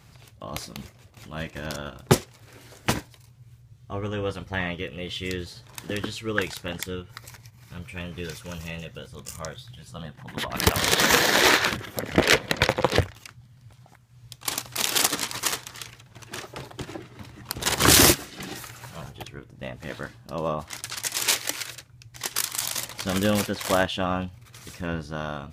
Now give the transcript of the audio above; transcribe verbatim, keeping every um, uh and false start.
awesome. Like, uh, I really wasn't planning on getting these shoes. They're just really expensive. I'm trying to do this one-handed, but it's a little hard, so just let me pull the box out. Oh, I just ripped the damn paper. Oh well. So I'm doing with this flash on because uh,